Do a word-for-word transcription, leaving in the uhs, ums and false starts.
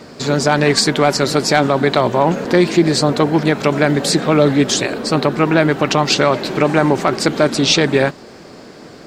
związanych z sytuacją socjalno-bytową. W tej chwili są to głównie problemy psychologiczne. Są to problemy począwszy od problemów akceptacji siebie,